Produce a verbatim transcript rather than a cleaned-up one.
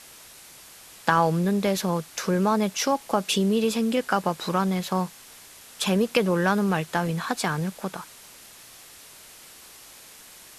나 없는 데서 둘만의 추억과 비밀이 생길까봐 불안해서 재밌게 놀라는 말 따윈 하지 않을 거다.